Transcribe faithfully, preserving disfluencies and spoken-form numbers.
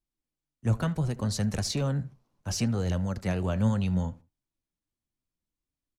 Los campos de concentración, haciendo de la muerte algo anónimo.